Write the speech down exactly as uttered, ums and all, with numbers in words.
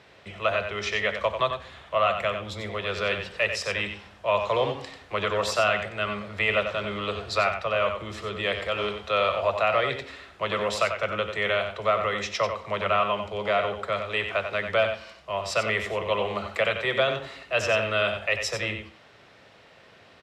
lehetőséget kapnak. Alá kell húzni, hogy ez egy egyszeri alkalom. Magyarország nem véletlenül zárta le a külföldiek előtt a határait. Magyarország területére továbbra is csak magyar állampolgárok léphetnek be a személyforgalom keretében. Ezen egyszeri